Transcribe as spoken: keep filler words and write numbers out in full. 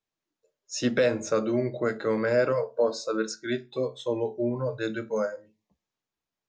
Si pensa dunque che Omero possa aver scritto solo uno dei due poemi.